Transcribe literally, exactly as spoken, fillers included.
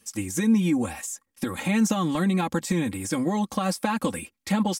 in the U S Through hands-on learning opportunities and world-class faculty, Temple's